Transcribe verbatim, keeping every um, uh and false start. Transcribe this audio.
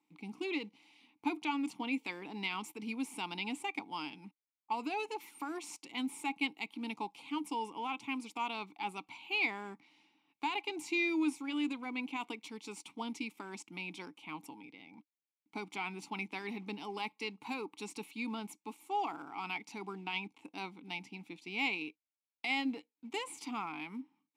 concluded, Pope John the twenty-third announced that he was summoning a second one. Although the first and second ecumenical councils a lot of times are thought of as a pair, Vatican two was really the Roman Catholic Church's twenty-first major council meeting. Pope John the twenty-third had been elected pope just a few months before, on October ninth of nineteen fifty-eight. And this time,